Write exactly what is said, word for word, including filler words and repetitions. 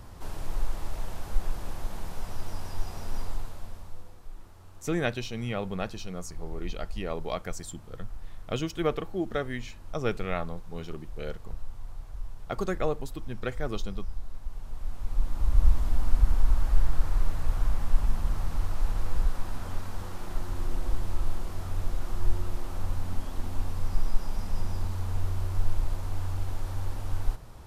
Celý natešený alebo natešená si hovoríš, aký alebo aká si super. A že už to iba trochu upravíš a zajtra ráno môžeš robiť pé erko. Ako tak ale postupne prechádzaš tento...